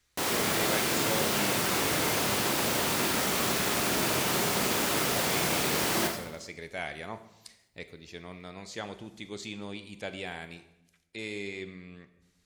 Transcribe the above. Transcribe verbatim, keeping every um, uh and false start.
Della segretaria, no? Ecco, dice non, non siamo tutti così noi italiani. E